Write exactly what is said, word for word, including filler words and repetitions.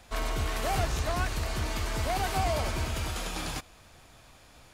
What a shot! What a goal!